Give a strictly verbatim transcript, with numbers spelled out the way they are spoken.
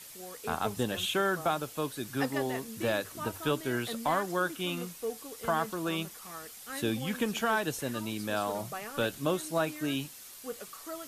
Uh, I've been assured by the folks at Google that, that the filters are working properly, so you can try to send an email, but most likely